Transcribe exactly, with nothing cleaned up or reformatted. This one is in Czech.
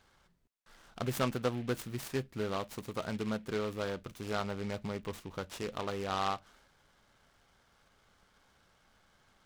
Abys nám teda vůbec vysvětlila, co to ta endometrióza je, protože já nevím, jak moji posluchači, ale já